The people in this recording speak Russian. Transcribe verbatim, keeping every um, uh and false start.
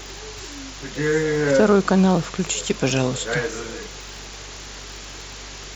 второй канал включите пожалуйста